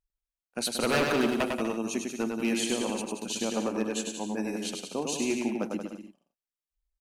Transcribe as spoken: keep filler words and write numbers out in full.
Es preveu que l'impacte del projecte d'ampliació de l'explotació ramadera sobre el medi receptor sigui compatible.